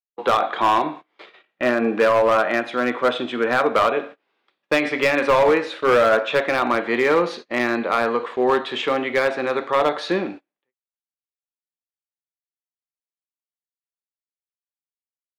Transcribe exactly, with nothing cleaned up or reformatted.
dot com, and they'll uh, answer any questions you would have about it. Thanks again, as always, for uh, checking out my videos, and I look forward to showing you guys another product soon.